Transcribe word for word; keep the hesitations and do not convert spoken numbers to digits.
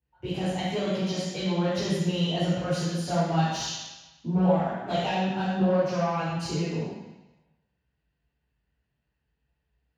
Because I feel like it just enriches me as a person so much more, like, I'm I'm more drawn to